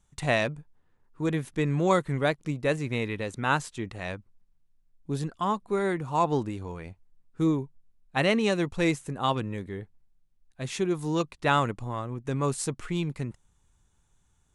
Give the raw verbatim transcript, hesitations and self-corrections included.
Teb, who would have been more correctly designated as Master Teb, was an awkward hobbledehoy, who, at any other place than Ahmednugger, I should have looked down upon with the most supreme contempt.